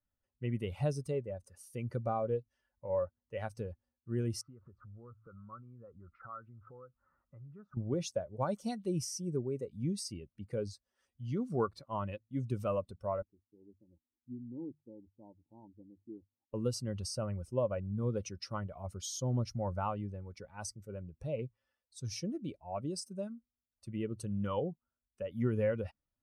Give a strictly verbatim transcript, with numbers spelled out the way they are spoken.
Maybe they hesitate, they have to think about it, or they have to really see if it's worth the money that you're charging for it. And you just wish that. Why can't they see the way that you see it? Because you've worked on it, you've developed a product or service, and you know it's there to solve the problems. And if you're a listener to Selling with Love, I know that you're trying to offer so much more value than what you're asking for them to pay. So shouldn't it be obvious to them to be able to know that you're there to